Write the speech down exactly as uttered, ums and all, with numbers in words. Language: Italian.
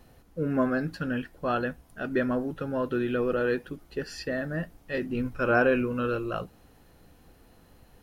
Un momento nel quale abbiamo avuto modo di lavorare tutti assieme e di imparare l'uno dall'altro.